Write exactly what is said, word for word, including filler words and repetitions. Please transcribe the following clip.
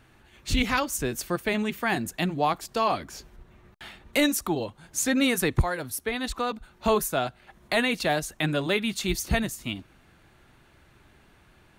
She house sits for family friends and walks dogs. In school, Sydney is a part of Spanish Club, HOSA, N H S, and the Lady Chiefs tennis team.